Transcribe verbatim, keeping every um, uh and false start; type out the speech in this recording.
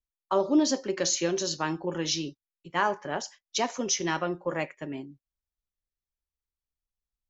Algunes aplicacions es van corregir i d'altres ja funcionaven correctament.